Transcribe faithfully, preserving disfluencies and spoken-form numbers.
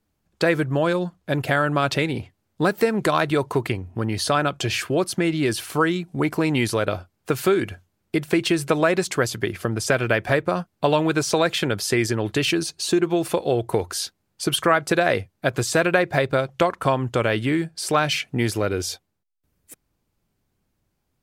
David Moyle and Karen Martini. Let them guide your cooking when you sign up to Schwartz Media's free weekly newsletter, The Food. It features the latest recipe from the Saturday paper, along with a selection of seasonal dishes suitable for all cooks. Subscribe today at the saturday paper dot com dot a u slash newsletters.